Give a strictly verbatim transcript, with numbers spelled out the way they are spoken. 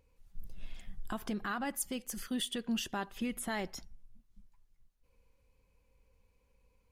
Auf dem Arbeitsweg zu frühstücken spart viel Zeit.